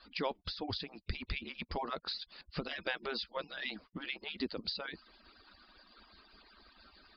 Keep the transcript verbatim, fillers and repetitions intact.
job sourcing P P E products for their members when they really needed them. So